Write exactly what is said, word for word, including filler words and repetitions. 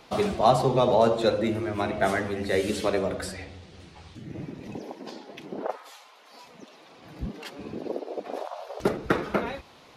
Bill pass होगा, बहुत जल्दी हमें हमारी पेमेंट मिल जाएगी इस वाले वर्क से।